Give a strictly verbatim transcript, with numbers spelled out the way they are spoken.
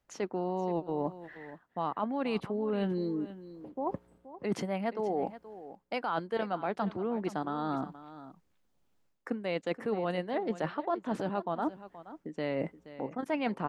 치고 막 아무리 좋은 수업을 진행해도 애가 안 들으면 말짱 도루묵이잖아. 근데 이제 그 원인을 이제 학원 탓을 하거나 이제 뭐 선생님 탓